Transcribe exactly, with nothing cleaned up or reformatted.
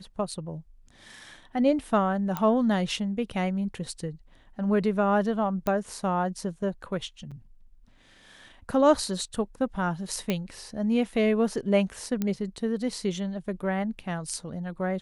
as possible. And in fine, the whole nation became interested, and were divided on both sides of the question. Colossus took the part of Sphinx, and the affair was at length submitted to the decision of a grand council in a great